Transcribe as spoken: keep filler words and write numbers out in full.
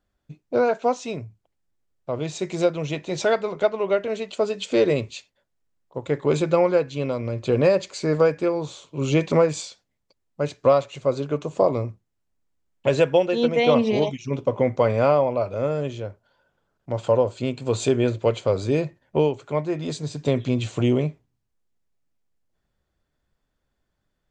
É, faz assim. Talvez se você quiser de um jeito. Tem, cada, cada lugar tem um jeito de fazer diferente. Qualquer coisa, você dá uma olhadinha na, na internet que você vai ter os, os jeitos mais, mais práticos de fazer o que eu tô falando. Mas é bom daí também ter uma Entendi. couve junto para acompanhar, uma laranja, uma farofinha que você mesmo pode fazer. Ô, fica uma delícia nesse tempinho de frio, hein?